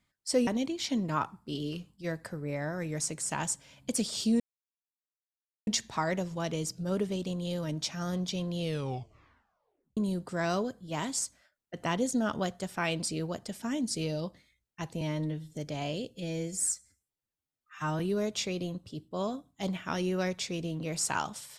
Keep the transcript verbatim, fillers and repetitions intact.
So identity should not be your career or your success. It's a huge part of what is motivating you and challenging you. You grow, yes, but that is not what defines you. What defines you at the end of the day is how you are treating people and how you are treating yourself.